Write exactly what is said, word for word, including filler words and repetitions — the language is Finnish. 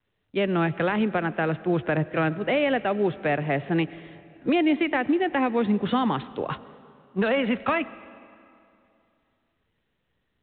Jenno on ehkä lähimpänä tällaista uusperhetilannetta, mutta ei eletä uusperheessä, niin mietin sitä, että miten tähän voisi niin kuin samastua. No ei sit kaikki.